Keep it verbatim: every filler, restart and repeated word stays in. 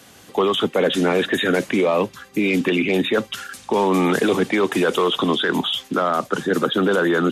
protocolos operacionales que se han activado y de inteligencia con el objetivo que ya todos conocemos, la preservación de la vida.